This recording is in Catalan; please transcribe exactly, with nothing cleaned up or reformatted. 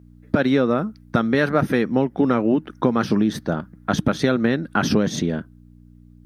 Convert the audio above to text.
En aquest període també es va fer molt conegut com a solista, especialment a Suècia.